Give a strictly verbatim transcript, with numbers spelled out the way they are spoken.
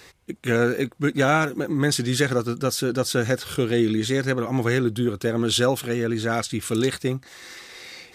Ik, uh, ik, ja, mensen die zeggen dat, het, dat, ze, dat ze het gerealiseerd hebben. Allemaal hele dure termen. Zelfrealisatie, verlichting.